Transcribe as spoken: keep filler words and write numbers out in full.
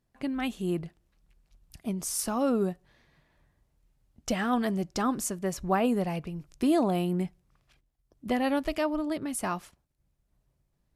in my head and so down in the dumps of this way that I'd been feeling that I don't think I would have let myself.